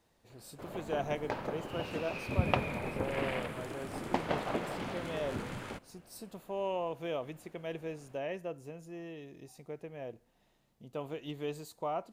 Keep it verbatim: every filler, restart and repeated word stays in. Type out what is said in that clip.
Se tu fizer a regra de três, tu vai chegar nos quarenta, mas é, mas é simplesmente vinte e cinco mililitros. Se, se tu for ver, ó, vinte e cinco mililitros vezes dez dá duzentos e cinquenta mililitros. Então, e vezes quatro